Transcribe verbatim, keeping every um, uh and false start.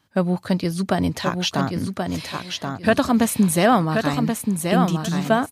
Hörbuch könnt ihr super in den Tag Hörbuch starten. Könnt ihr super in den Tag starten. Hört doch am besten selber mal Hört rein. Hört doch am besten selber in die mal Diva rein.